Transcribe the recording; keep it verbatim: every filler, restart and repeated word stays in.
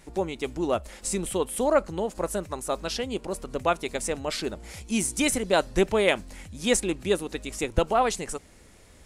помните, было семьсот сорок, но в процентном соотношении просто добавьте ко всем машинам. И здесь, ребят, ДПМ, если без вот этих всех добавочных...